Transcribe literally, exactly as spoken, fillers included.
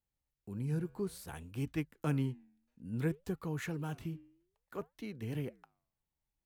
उनीहरूको साङ्गीतिक अनि नृत्य कौशलमाथि कति धेरै